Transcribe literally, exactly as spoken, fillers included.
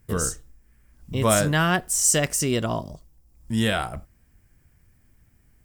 It's, it's but, not sexy at all. Yeah.